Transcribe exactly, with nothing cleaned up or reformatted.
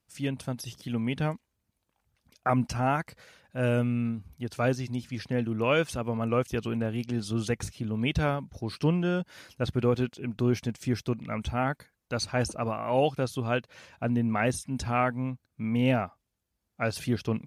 vierundzwanzig Kilometer am Tag. Ähm, jetzt weiß ich nicht, wie schnell du läufst, aber man läuft ja so in der Regel so sechs Kilometer pro Stunde. Das bedeutet im Durchschnitt vier Stunden am Tag. Das heißt aber auch, dass du halt an den meisten Tagen mehr als vier Stunden